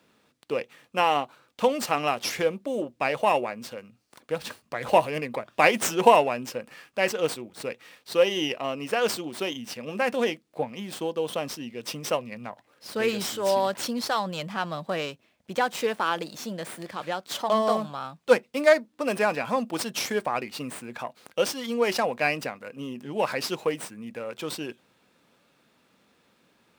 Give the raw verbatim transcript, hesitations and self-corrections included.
对，那通常啦，全部白化完成，不要讲白化好像有点怪，白质化完成大概是二十五岁，所以呃你在二十五岁以前，我们大家都可以广义说都算是一个青少年脑。所以说青少年他们会比较缺乏理性的思考，比较冲动吗？呃、对，应该不能这样讲，他们不是缺乏理性思考，而是因为像我刚才讲的，你如果还是灰子，你的就是